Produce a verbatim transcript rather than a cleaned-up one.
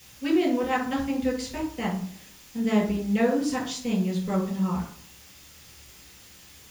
Women would have nothing to expect then, and there'd be no such thing as broken heart.